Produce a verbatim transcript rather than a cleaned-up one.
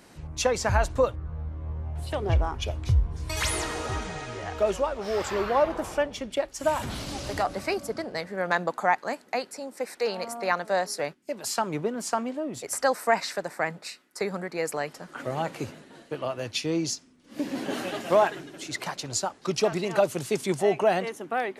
Chaser has put. She'll know that. Check. Yeah. Goes right with Waterloo. Why would the French object to that? They got defeated, didn't they, if you remember correctly? eighteen fifteen, uh... it's the anniversary. Yeah, but some you win and some you lose. It's still fresh for the French, two hundred years later. Crikey. A bit like their cheese. Right, she's catching us up. Good job you didn't go for the fifty or four grand. It's a very good